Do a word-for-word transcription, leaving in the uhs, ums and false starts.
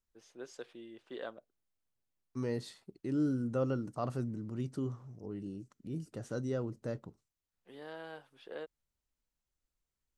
بس لسه في في امل. ماشي. ايه الدولة اللي اتعرفت بالبوريتو والكاساديا والتاكو؟ ياه مش قادر.